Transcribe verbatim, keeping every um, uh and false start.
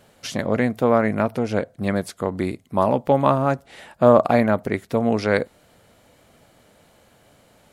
orientovaní na to, že Nemecko by malo pomáhať, aj napriek tomu, že